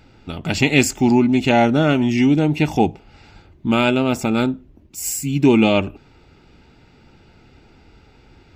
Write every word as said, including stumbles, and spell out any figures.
قشنگ اسکرول میکردم اینجوری بودم که خب من الان مثلا سی دلار